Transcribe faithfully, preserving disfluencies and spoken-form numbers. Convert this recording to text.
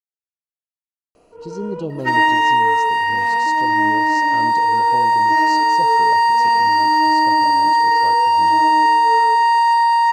It is in the domain of disease that the most strenuous and, on the whole, the most successful efforts have been made to discover a menstrual cycle in men.